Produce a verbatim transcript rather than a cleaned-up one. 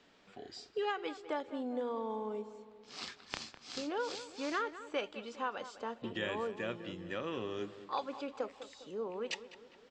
You have a stuffy nose. You know, you're not sick, you just have a stuffy nose. You got a stuffy nose. Oh, but you're so cute.